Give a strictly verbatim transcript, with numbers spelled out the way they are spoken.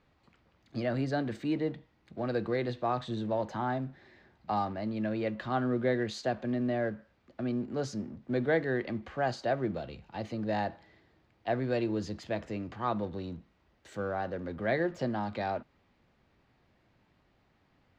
you know, he's undefeated, one of the greatest boxers of all time. Um, and, you know, he had Conor McGregor stepping in there. I mean, listen, McGregor impressed everybody. I think that everybody was expecting probably for either McGregor to knock out